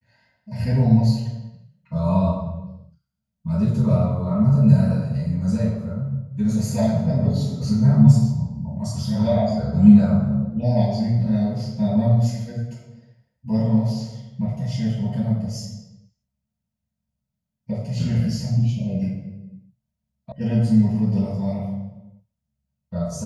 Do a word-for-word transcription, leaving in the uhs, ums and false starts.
اخرهم مصر. اه، ما دي بتبقى عامة يعني مزاج، فاهم؟ في ناس بس بتحب عامة بس بس اشمعنى مصر؟ طب ما مصر فيها حاجات والله جميلة أوي يعني. والله العظيم انا بص انا مهما سافرت بره مصر ما ارتاحش غير في مكان واحد بس. ما ارتاحش غير في الساحل الشمالي. قرية زمرد لو تعرف.